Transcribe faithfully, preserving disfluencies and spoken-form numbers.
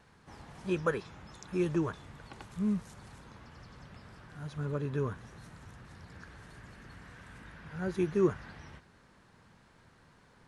Hey buddy, how you doing? Hmm? How's my buddy doing? How's he doing?